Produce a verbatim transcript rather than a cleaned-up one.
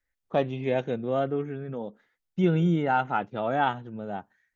会计学很多都是那种定义呀、法条呀什么的，